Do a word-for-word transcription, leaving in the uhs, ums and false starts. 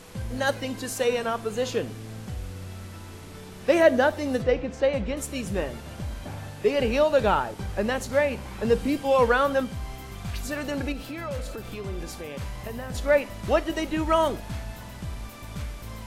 nothing to say in opposition. They had nothing that they could say against these men. They had healed a guy, and that's great. And the people around them considered them to be heroes for healing this man, and that's great. What did they do wrong?